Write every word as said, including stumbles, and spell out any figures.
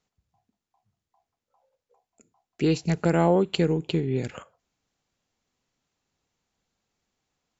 песня караоке руки вверх